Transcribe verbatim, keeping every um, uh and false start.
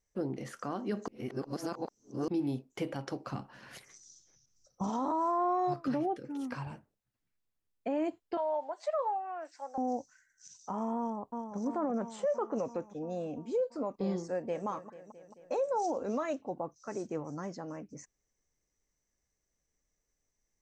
るんですか？よく、えー、ござを見に行ってたとか、ああ、若いどうだ。時から。えーっと、もちろん、その、ああ、どうだろうな、中学の時に美術の点うん、数で、まあ、絵の上手い子ばっかりではないじゃないですか。